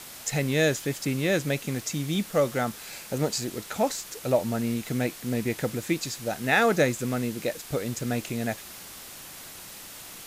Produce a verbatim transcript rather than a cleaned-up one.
ten years, fifteen years making a T V program, as much as it would cost a lot of money, you can make maybe a couple of features for that. Nowadays, the money that gets put into making an F